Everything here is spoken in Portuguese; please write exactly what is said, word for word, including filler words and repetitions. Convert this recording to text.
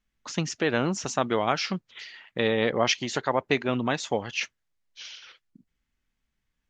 sem esperança, sabe? Eu acho. É, eu acho que isso acaba pegando mais forte.